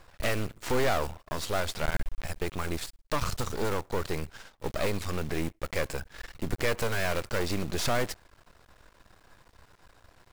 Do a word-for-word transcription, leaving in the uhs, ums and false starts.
En voor jou als luisteraar heb ik maar liefst tachtig euro korting op een van de drie pakketten. Die pakketten, nou ja, dat kan je zien op de site.